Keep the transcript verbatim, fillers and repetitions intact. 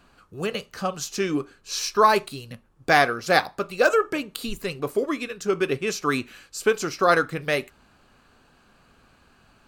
when it comes to striking batters out. But the other big key thing, before we get into a bit of history, Spencer Strider can make